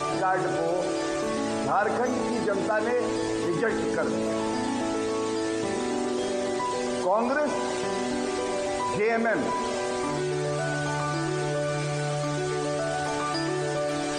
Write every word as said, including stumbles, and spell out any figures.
Card को झारखंड की जनता ने रिजेक्ट कर दिया। कांग्रेस जेएमएम